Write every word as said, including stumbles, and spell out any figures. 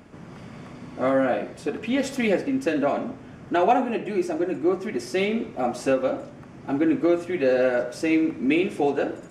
Alright, so the P S three has been turned on. Now what I'm going to do is I'm going to go through the same um, server. I'm going to go through the same main folder.